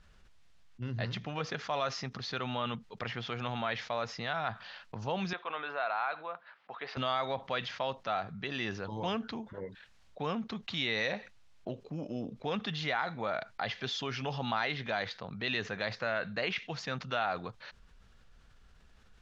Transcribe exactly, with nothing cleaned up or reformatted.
É Uhum. tipo você falar assim pro ser humano, para as pessoas normais, falar assim: ah, vamos economizar água, porque senão a água pode faltar. Beleza. Concordo, Quanto, concordo. quanto que é o, cu- o quanto de água as pessoas normais gastam? Beleza, gasta dez por cento da água.